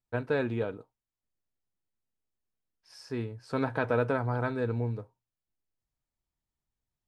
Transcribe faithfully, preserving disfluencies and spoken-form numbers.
Garganta del Diablo. Sí, son las cataratas más grandes del mundo.